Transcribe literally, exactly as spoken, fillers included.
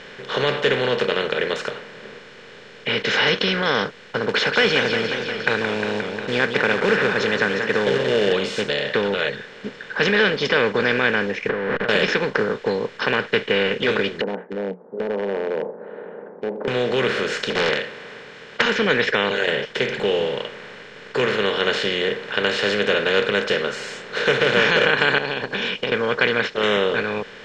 ハマってるものとか何かありますか？えっと最近はあの僕社会人始めあのになってからゴルフ始めたんですけど、おーいいっすね。えっと、はい、始めたの自体はごねんまえなんですけど、最近すごくこうハマっててよく行ってますね。うん、なるほど。僕もゴルフ好きで。あ、そうなんですか。はい、結構ゴルフの話話し始めたら長くなっちゃいます。いやでも分かります。うん、あの